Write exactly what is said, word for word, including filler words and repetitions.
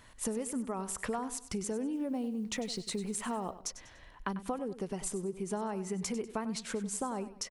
So Isumbras clasped his only remaining treasure to his heart, and followed the vessel with his eyes until it vanished from sight.